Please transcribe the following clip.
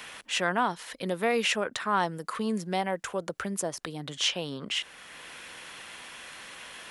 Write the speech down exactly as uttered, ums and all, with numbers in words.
Sure enough, in a very short time, the queen's manner toward the princess began to change.